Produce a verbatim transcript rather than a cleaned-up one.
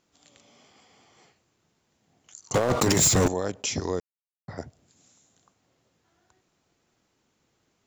как рисовать человека